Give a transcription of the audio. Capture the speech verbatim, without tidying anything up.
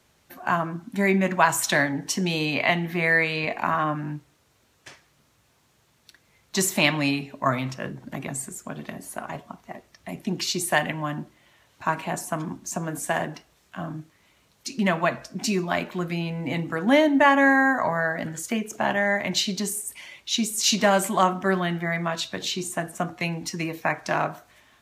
um, very Midwestern to me, and very um, just family oriented, I guess is what it is. So I love that. I think she said in one podcast, some someone said, um, you know, what do you like, living in Berlin better or in the States better? And she just, she, she does love Berlin very much, but she said something to the effect of,